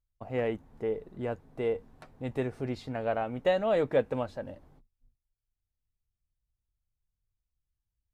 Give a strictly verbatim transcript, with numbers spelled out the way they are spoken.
部屋行ってやって寝てるふりしながらみたいのはよくやってましたね。